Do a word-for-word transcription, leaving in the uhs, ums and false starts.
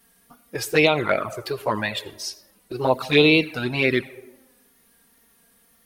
is the younger of the two formations, with more clearly delineated